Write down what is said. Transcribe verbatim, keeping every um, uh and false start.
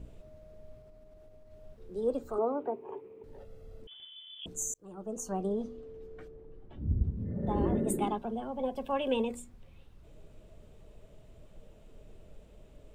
Beautiful, but my oven's ready. I just got out from the oven after forty minutes.